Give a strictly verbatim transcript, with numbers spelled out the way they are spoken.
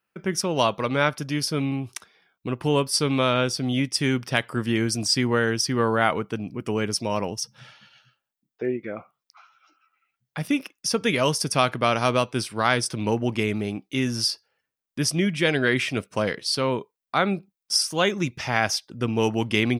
Pixel a lot, but I'm gonna have to do some. I'm gonna pull up some uh, some YouTube tech reviews and see where see where we're at with the with the latest models. There you go. I think something else to talk about. How about this rise to mobile gaming is this new generation of players. So I'm slightly past the mobile gaming